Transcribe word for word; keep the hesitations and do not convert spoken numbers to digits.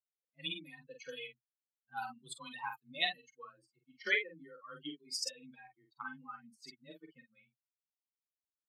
any man that trade um, was going to have to manage was, if you trade him, you're arguably setting back your timeline significantly.